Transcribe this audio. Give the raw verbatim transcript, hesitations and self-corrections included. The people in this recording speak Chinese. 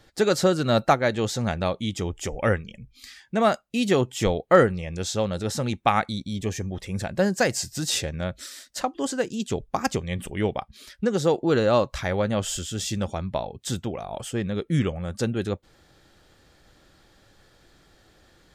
这个车子呢大概就生产到一九九二年。那么一九九二年的时候呢，这个胜利八一一就宣布停产，但是在此之前呢，差不多是在一九八九年左右吧，那个时候为了要台湾要实施新的环保制度啦、哦、所以那个裕隆呢针对这个